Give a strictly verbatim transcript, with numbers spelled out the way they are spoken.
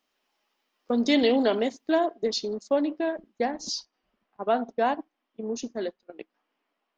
Contiene una mezcla de sinfónica, jazz, avant-garde y música electrónica.